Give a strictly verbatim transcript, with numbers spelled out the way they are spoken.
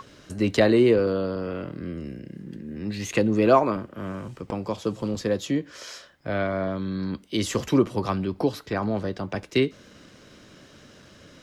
décalé euh, jusqu'à nouvel ordre. Euh, on ne peut pas encore se prononcer là-dessus. Euh, et surtout, le programme de course, clairement, va être impacté.